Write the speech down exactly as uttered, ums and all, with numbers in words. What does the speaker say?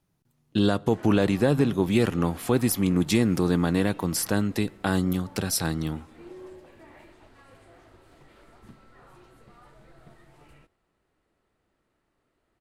La popularidad del gobierno fue disminuyendo de manera constante año tras año.